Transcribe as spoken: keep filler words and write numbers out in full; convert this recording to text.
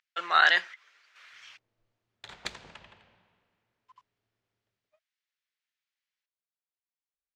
al mare.